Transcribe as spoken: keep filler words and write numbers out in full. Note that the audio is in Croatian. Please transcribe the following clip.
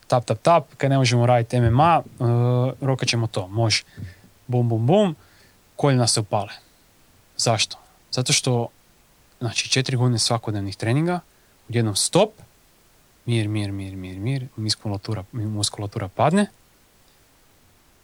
tap, tap, tap, kad ne možemo raditi M M A, uh, rokat ćemo to, može, bum, bum, bum, koljena se upale. Zašto? Zato što, znači, četiri godine svakodnevnih treninga, odjednom stop, mir, mir, mir, mir, mir, muskulatura, muskulatura padne